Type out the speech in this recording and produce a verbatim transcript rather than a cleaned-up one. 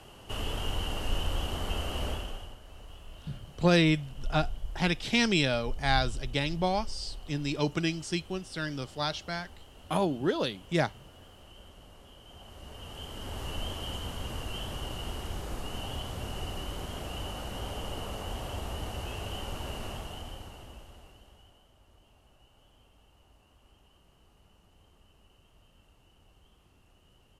played, uh, had a cameo as a gang boss in the opening sequence during the flashback. Oh, really? Yeah.